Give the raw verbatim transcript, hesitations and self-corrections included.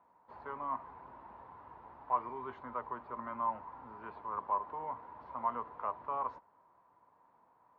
Погрузочный такой терминал здесь в аэропорту. Самолет Катар.